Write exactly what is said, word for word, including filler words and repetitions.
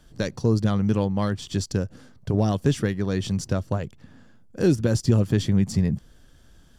that closed down in the middle of March just to, to wild fish regulation stuff. Like, it was the best steelhead fishing we'd seen in